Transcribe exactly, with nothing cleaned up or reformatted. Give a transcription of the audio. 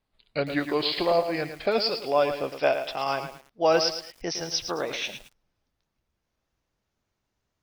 and Yugoslavian peasant life of that time was his inspiration.